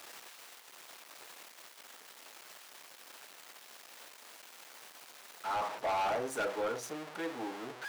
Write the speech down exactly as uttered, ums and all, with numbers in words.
Rapaz, agora você me pegou, viu?